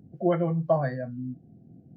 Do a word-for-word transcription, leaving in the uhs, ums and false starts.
กลัวโดนต่อยอ่ะ